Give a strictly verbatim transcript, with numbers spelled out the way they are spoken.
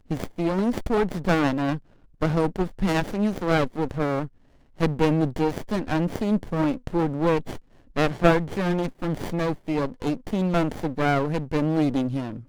His feelings towards Dinah, the hope of passing his life with her, had been the distant, unseen point toward which that hard journey from Snowfield eighteen months ago had been leading him.